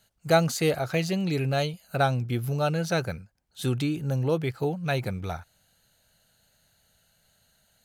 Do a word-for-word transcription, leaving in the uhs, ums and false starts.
गांसे आखायजों लिरनाय रां बिबुङानो जागोन जुदि नोंल' बेखौ नायगोनब्ला।